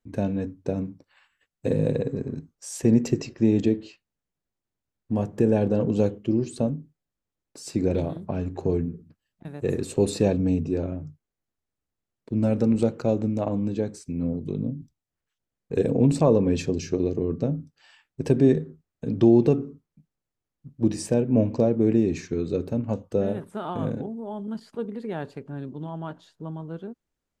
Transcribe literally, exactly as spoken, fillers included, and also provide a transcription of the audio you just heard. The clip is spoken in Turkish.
internetten, eee, seni tetikleyecek maddelerden uzak durursan, Hı sigara, hı. alkol, Evet. eee, sosyal medya, bunlardan uzak kaldığında anlayacaksın ne olduğunu. Eee, onu sağlamaya çalışıyorlar orada. E tabii e, doğuda Budistler, Monklar böyle yaşıyor zaten. Hatta Evet, e, aa, o anlaşılabilir gerçekten. Hani bunu amaçlamaları.